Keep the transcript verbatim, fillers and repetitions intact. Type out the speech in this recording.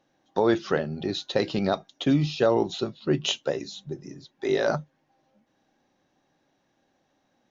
Boyfriend is taking up two shelves of fridge space with his beer.